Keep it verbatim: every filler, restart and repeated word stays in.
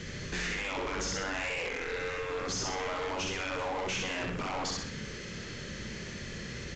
Nieobecnej są wyłącznie, wyłącznie pauz.